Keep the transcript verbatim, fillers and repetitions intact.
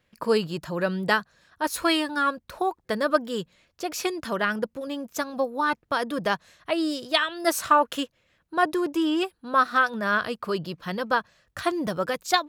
ꯑꯩꯈꯣꯏꯒꯤ ꯊꯧꯔꯝꯗ ꯑꯁꯣꯏ ꯑꯉꯥꯝ ꯊꯣꯛꯇꯅꯕꯒꯤ ꯆꯦꯛꯁꯤꯟ ꯊꯧꯔꯥꯡꯗ ꯄꯨꯛꯅꯤꯡ ꯆꯪꯕ ꯋꯥꯠꯄ ꯑꯗꯨꯗ ꯑꯩ ꯌꯥꯝꯅ ꯁꯥꯎꯈꯤ꯫ ꯃꯗꯨꯗꯤ ꯃꯍꯥꯛꯅ ꯑꯩꯈꯣꯏꯒꯤ ꯐꯅꯕ ꯈꯟꯗꯕꯒ ꯆꯞ